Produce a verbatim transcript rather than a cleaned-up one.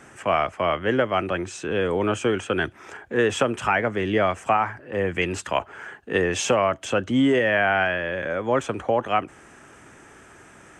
fra, fra vælgervandringsundersøgelserne, øh, som trækker vælgere fra øh, Venstre. Øh, så, så de er øh, voldsomt hårdt ramt